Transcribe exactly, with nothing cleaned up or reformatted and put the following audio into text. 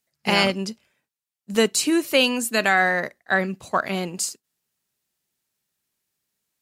Yeah. And the two things that are are important